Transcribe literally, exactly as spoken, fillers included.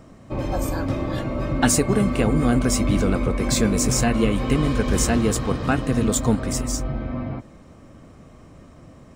Aseguran que aún no han recibido la protección necesaria y temen represalias por parte de los cómplices.